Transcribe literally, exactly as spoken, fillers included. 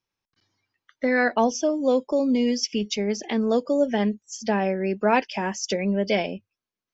There are also local news features and local events diary broadcasts during the day.